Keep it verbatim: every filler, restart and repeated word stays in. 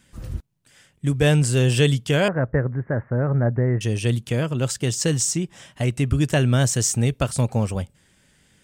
Loubenz Jolicoeur a perdu sa sœur, Nadège Jolicoeur, lorsque celle-ci a été brutalement assassinée par son conjoint.